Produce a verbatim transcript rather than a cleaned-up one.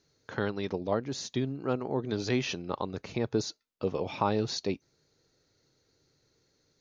Currently the largest student-run organization on the campus of Ohio State.